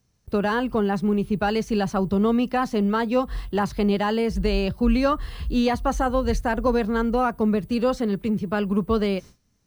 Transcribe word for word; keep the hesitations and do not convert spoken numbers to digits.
Con las municipales y las autonómicas en mayo, las generales de julio, y has pasado de estar gobernando a convertiros en el principal grupo de